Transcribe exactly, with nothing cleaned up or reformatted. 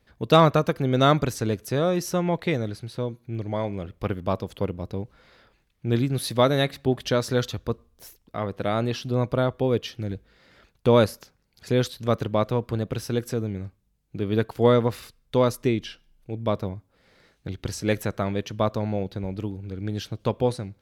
Оттам нататък не минавам през селекция и съм окей, нали, смисъл нормално, нали, първи батъл, втори батъл. Нали, но си вадя някакви полки, че аз следващия път, абе, трябва нещо да направя повече, нали. Тоест, следващите два-три батъла поне през селекция да мина. Да видя какво е в този стейдж от батъла. Нали, през селекция там вече батъл мод едно друго, нали, минеш на топ осем.